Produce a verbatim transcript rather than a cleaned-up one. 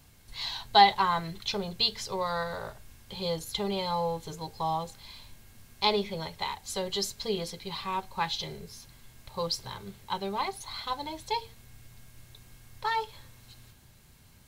But um, trimming beaks or his toenails, his little claws, anything like that. So just please, if you have questions, post them. Otherwise, have a nice day. Bye.